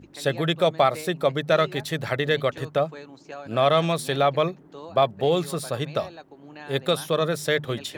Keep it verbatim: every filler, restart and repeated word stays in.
ସେଗୁଡ଼ିକ ପାର୍ସୀ କବିତାର କିଛି ଧାଡ଼ିରେ ଗଠିତ, ନରମ ସିଲାବଲ୍ ବା ବୋଲ୍ସ ସହିତ ଏକ ସ୍ୱରରେ ସେଟ୍ ହୋଇଛି ।